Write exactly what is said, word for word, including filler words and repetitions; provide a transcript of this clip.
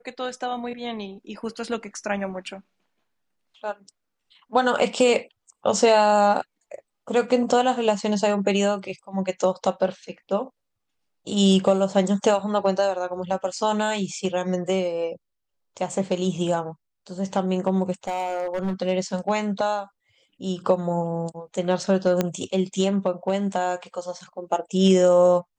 que todo estaba muy bien y, y justo es lo que extraño mucho. Claro. Bueno, es que, o sea, creo que en todas las relaciones hay un periodo que es como que todo está perfecto y con los años te vas dando cuenta de verdad cómo es la persona y si realmente te hace feliz, digamos. Entonces también como que está bueno tener eso en cuenta y como tener sobre todo en ti- el tiempo en cuenta, qué cosas has compartido,